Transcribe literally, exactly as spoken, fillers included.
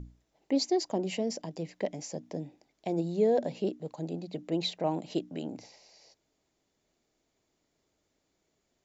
business conditions are difficult and uncertain, and the year ahead will continue to bring strong headwinds.